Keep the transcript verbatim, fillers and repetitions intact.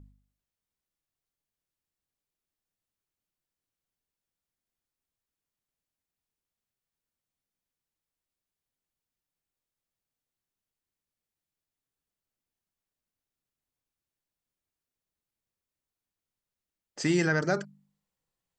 Sí, la verdad,